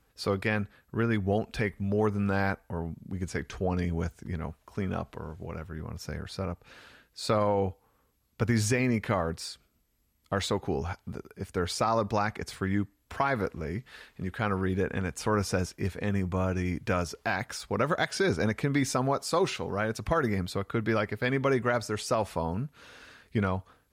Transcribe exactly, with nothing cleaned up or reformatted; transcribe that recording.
So again, really won't take more than that, or we could say twenty with, you know, cleanup or whatever you want to say, or setup. So, but these zany cards are so cool. If they're solid black, it's for you privately, and you kind of read it, and it sort of says, if anybody does X, whatever X is, and it can be somewhat social, right? It's a party game, so it could be like, if anybody grabs their cell phone, you know,